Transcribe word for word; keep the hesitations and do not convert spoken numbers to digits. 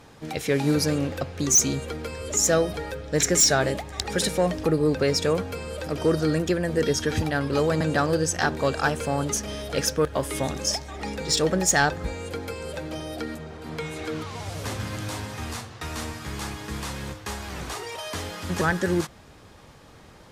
if you're using a P C. So let's get started. First of all, go to Google Play Store or go to the link given in the description down below and download this app called iFonts Expert of Fonts. Just open this app. Grant the root